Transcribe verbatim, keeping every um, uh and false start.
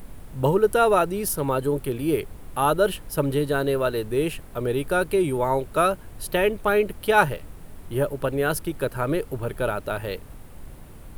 बहुलतावादी समाजों के लिए, आदर्श समझे जाने वाले देश, अमेरिका के युवाओं का स्टैंडपॉइंट क्या है, यह उपन्यास की कथा में उभर कर आता है.